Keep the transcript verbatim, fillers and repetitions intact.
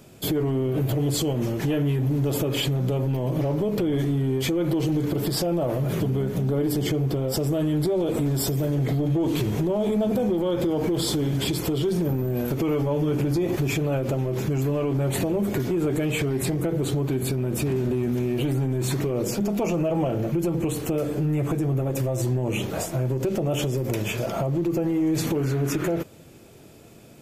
Сферу информационную я в ней достаточно давно работаю, и человек должен быть профессионалом, чтобы говорить о чем-то сознанием дела и сознанием глубоким. Но иногда бывают и вопросы чисто жизненные, которые волнуют людей, начиная там от международной обстановки и заканчивая тем, как вы смотрите на те или иные жизненные ситуации. Это тоже нормально. Людям просто необходимо давать возможность. А вот это наша задача. А будут они ее использовать и как?